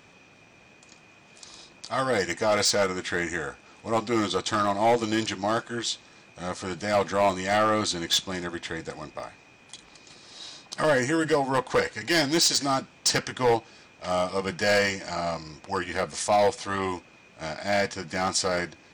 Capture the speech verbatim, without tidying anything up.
Alright, it got us out of the trade here. What I'll do is I'll turn on all the ninja markers uh, for the day. I'll draw on the arrows and explain every trade that went by. Alright, here we go real quick. Again, this is not typical uh, of a day um, where you have the follow through, uh, add to the downside